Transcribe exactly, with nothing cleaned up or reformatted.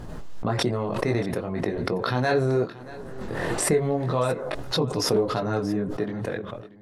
牧のテレビとか見てると必ず専門家はちょっとそれを必ず言ってるみたいな。